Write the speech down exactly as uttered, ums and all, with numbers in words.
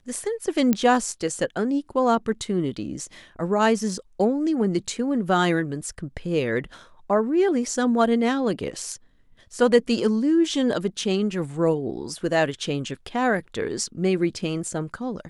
The sense of injustice at unequal opportunities arises only when the two environments compared are really somewhat analogous, so that the illusion of a change of roles without a change of characters may retain some color.